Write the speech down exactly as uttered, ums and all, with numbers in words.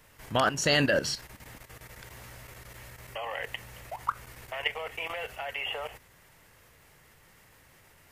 Martin Sanders. Alright. And you got email I D, sir?